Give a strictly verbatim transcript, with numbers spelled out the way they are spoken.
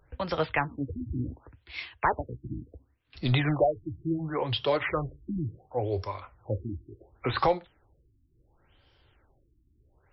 unseres ganzen Lebens weitergeben. In diesem Geiste fühlen wir uns Deutschland in Europa verpflichtet. Es kommt